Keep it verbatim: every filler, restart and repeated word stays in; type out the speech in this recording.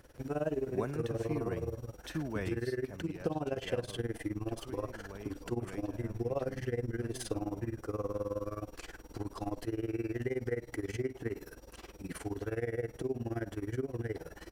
When interfering, two ways can be added together to create a wave of great bois, j'aime le sang du corps. Pour compter les bêtes que j'ai tuées, il faudrait au moins deux journées.